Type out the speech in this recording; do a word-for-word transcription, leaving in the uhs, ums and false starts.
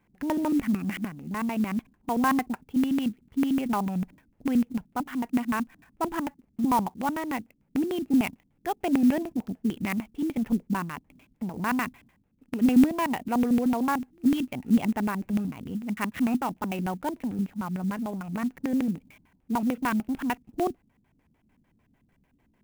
ก็เริ่มทำอาหารได้นะเพราะว่าจากที่พี่ลองคุยกับป้าพัดนะคะป้าพัดบอกว่านี่เนี่ยก็เป็นเรื่องปกตินะที่มันจะถูกบาดแต่ว่าในเมื่อเรารู้แล้วว่ามีดมีอันตรายตรงไหนนะคะครั้งต่อไปเราก็จะมีความระมัดระวังมากขึ้นลองไปฟังป้าพัดพูด